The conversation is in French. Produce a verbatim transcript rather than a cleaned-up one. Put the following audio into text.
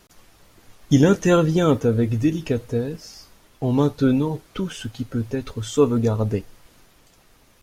Il intervient avec délicatesse en maintenant tout ce qui peut être sauvegardé.